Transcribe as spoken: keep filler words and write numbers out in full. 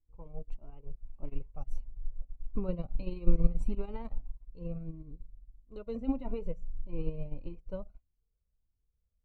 como mucho, Dani, con el espacio. Bueno, eh, Silvana, eh, lo pensé muchas veces, eh, esto,